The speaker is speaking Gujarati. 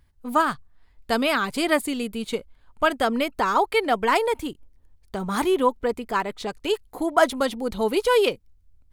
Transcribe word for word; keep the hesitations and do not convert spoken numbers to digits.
વાહ, તમે આજે રસી લીધી છે પણ તમને તાવ કે નબળાઈ નથી. તમારી રોગપ્રતિકારક શક્તિ ખૂબ જ મજબૂત હોવી જોઈએ!